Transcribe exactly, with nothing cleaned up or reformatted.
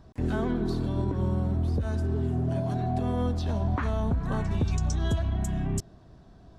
I'm so obsessed. I want to touch your